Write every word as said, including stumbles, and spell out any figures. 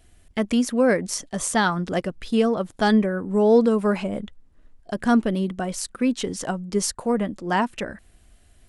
At these words, a sound like a peal of thunder rolled overhead, accompanied by screeches of discordant laughter.